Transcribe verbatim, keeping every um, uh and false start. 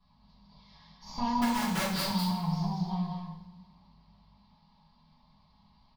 Самая большая жизнь.